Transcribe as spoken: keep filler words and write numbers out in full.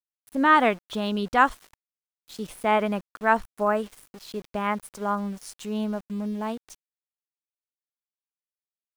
"What's the matter, Jamie Duff?" she said in a gruff voice as she advanced along the stream of moonlight.